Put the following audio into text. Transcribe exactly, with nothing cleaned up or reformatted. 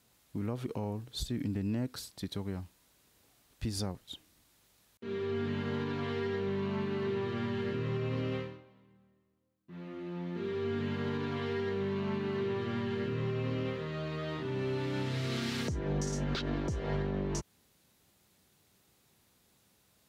We love you all. See you in the next tutorial. Peace out.